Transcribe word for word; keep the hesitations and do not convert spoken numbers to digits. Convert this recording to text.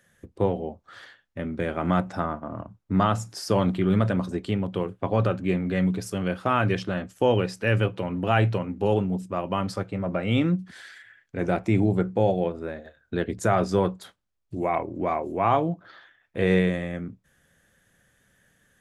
פורו, הם ברמת ה-must zone, כאילו אם אתם מחזיקים אותו לפחות עד גיימוויק עשרים ואחת, יש להם פורסט, אברטון, ברייטון, בורנמות' בארבעה משחקים הבאים, לדעתי הוא ופורו זה לריצה הזאת, וואו, וואו, וואו.